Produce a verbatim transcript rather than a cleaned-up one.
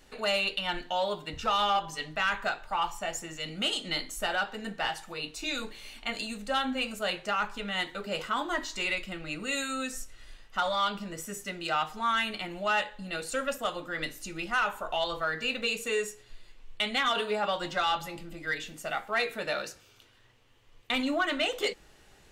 way and all of the jobs and backup processes and maintenance set up in the best way too. And you've done things like document, okay, how much data can we lose? How long can the system be offline? And what, you know, service level agreements do we have for all of our databases? And now do we have all the jobs and configuration set up right for those? And you want to make it